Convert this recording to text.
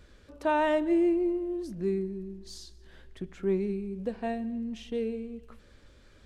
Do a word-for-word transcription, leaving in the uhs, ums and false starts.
Time is this to trade the handshake